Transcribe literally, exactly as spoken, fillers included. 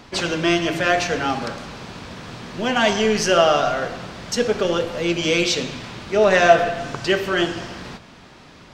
To the manufacturer number. When I use uh, typical aviation, you'll have different